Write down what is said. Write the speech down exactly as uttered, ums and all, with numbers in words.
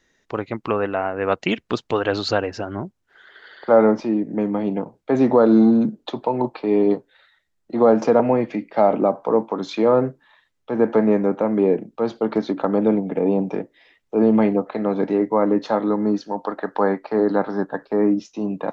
por ejemplo, de la de batir, pues podrías usar esa, ¿no? Claro, sí, me imagino. Pues igual supongo que igual será modificar la proporción, pues dependiendo también, pues porque estoy cambiando el ingrediente. Entonces me imagino que no sería igual echar lo mismo porque puede que la receta quede distinta.